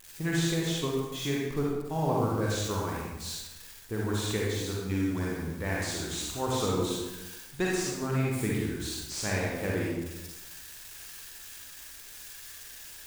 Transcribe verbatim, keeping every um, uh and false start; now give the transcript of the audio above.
In her sketchbook, she had put all of her best drawings. There were sketches of nude women, dancers, torsos, bits of running figures, sad, heavy.